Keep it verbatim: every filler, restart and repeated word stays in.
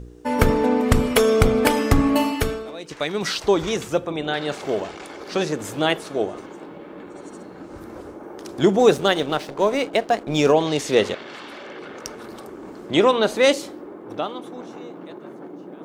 Давайте поймем, что есть запоминание слова. Что значит знать слово? Любое знание в нашей голове – это нейронные связи. Нейронная связь в данном случае